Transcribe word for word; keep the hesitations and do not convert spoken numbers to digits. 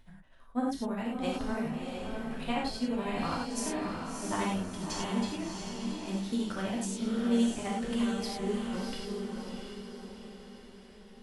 Once more, I beg pardon. Perhaps you are an officer that I am detained here? And he glanced keenly at the Count's blue coat.